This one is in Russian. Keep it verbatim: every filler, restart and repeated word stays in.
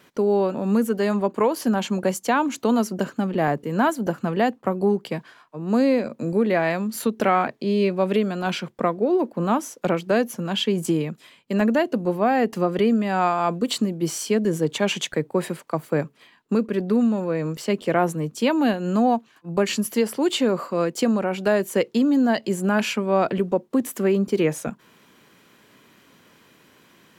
то мы задаем вопросы нашим гостям, что нас вдохновляет. И нас вдохновляют прогулки. Мы гуляем с утра, и во время наших прогулок у нас рождаются наши идеи. Иногда это бывает во время обычной беседы за чашечкой кофе в кафе. Мы придумываем всякие разные темы, но в большинстве случаев темы рождаются именно из нашего любопытства и интереса.